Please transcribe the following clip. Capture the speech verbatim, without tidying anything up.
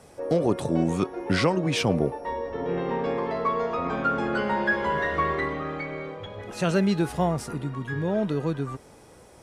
On retrouve Jean-Louis Chambon. Chers amis de France et du bout du monde, heureux de vous